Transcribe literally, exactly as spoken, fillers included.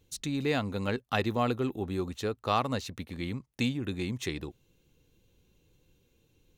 എസ്ടിയിലെ അംഗങ്ങൾ അരിവാളുകൾ ഉപയോഗിച്ച് കാർ നശിപ്പിക്കുകയും തീയിടുകയും ചെയ്തു.